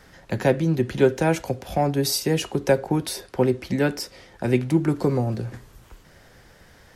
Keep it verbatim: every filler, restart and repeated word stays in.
La cabine de pilotage comprend deux sièges côte à côte pour les pilotes avec double commande.